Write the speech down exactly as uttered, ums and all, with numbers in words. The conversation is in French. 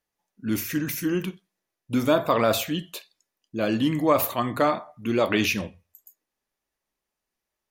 Le fulfulde devint par la suite la lingua franca de la région.